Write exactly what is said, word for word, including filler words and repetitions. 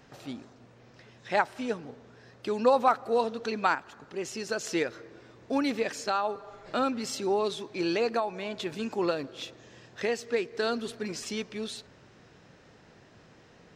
desafio. Reafirmo que o novo acordo climático precisa ser universal, ambicioso e legalmente vinculante, respeitando os princípios